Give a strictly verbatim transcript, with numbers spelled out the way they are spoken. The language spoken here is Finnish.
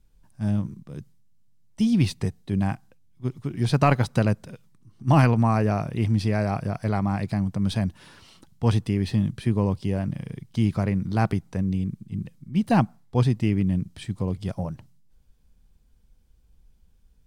tiivistettynä, jos sä tarkastelet maailmaa ja ihmisiä ja, ja elämää ikään kuin tämmöisen positiivisen psykologian kiikarin läpitte, niin, niin mitä positiivinen psykologia on?